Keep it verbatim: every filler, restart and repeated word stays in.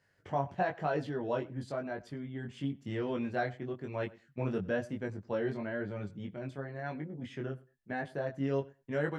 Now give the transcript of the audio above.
prop back Kaiser White, who signed that two-year cheap deal and is actually looking like one of the best defensive players on Arizona's defense right now. Maybe we should have matched that deal. You know, everybody